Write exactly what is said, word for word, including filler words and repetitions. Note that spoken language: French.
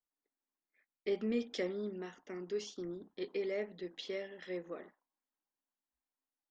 Edmé Camille Martin Daucigny est élève de Pierre Révoil.